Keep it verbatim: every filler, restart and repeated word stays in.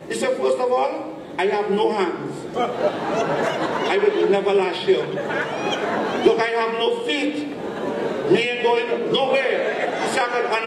He said, first of all, I have no hands. I will never lash you. Look, I have no feet. Me ain't going nowhere. He said,